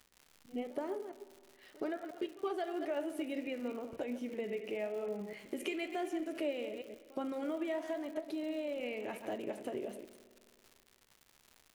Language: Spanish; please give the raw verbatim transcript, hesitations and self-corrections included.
¿Neta? Bueno, pero Pico es algo que vas a seguir viendo, ¿no? Tangible de que hago. Es que neta siento que cuando uno viaja, neta quiere gastar y gastar y gastar.